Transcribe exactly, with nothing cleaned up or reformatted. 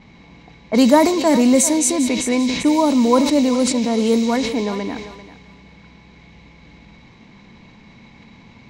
regarding the relationship between two or more values in the real world phenomena.